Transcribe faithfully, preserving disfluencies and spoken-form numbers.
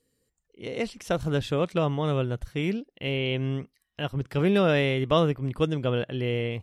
יש לי קצת חדשות, לא המון, אבל נתחיל. אנחנו מתקרבים לו, דיברנו על זה מקודם גם על